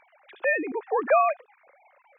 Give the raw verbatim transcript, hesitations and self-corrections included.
standing before God.